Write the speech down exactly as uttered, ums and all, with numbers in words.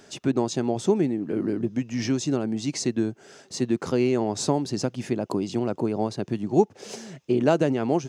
petit peu d'anciens morceaux, mais le, le, le but du jeu aussi dans la musique, c'est de, c'est de créer ensemble, c'est ça qui fait la cohésion, la cohérence un peu du groupe. Et là, dernièrement, je